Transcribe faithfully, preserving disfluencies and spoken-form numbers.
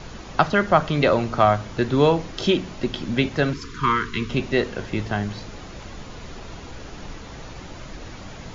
After parking their own car, the duo keyed the victim's car and kicked it a few times.